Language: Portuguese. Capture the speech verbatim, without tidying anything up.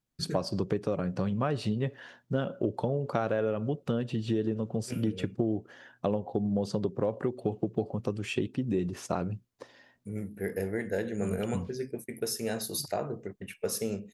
espaço do peitoral. Então, imagine, né, o quão o cara era mutante de ele não conseguir, uhum. tipo, a locomoção do próprio corpo por conta do shape dele, sabe? É verdade, mano. É uma coisa que eu fico, assim, assustado, porque, tipo, assim,